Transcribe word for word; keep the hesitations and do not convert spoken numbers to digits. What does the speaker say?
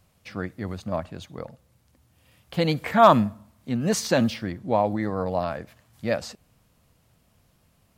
It was not his will. Can he come in this century while we are alive? Yes.